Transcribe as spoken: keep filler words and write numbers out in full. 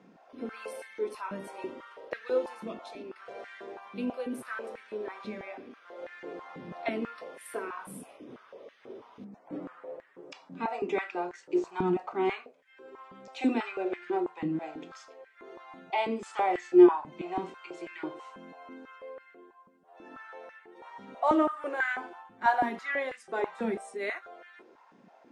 police brutality. The world is watching. England stands with you, Nigeria. End SARS. Having dreadlocks is not a crime. Too many women have been raped. End SARS now. Enough is enough. All of una are Nigerians by choice, eh?